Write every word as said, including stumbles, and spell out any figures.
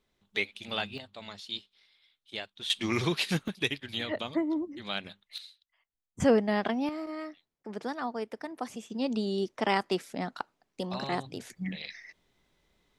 backing lagi atau masih hiatus dulu gitu dari dunia bank? Gimana? Sebenarnya kebetulan aku itu kan posisinya di kreatif ya Kak, tim oh, kreatifnya. Okay.